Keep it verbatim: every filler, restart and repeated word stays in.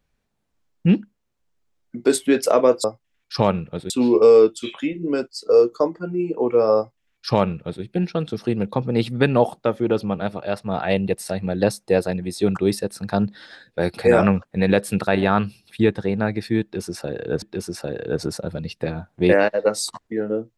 Hm? Bist du jetzt aber Schon, also ich, zu, äh, zufrieden mit äh, Company oder? schon, also ich bin schon zufrieden mit Company. Ich bin auch dafür, dass man einfach erstmal einen, jetzt sag ich mal, lässt, der seine Vision durchsetzen kann. Weil, keine Ja, Ahnung, in den letzten drei Jahren vier Trainer geführt, das ist halt, das, das ist halt, das ist einfach nicht der Weg. ja, ja, das ist zu viel, ne?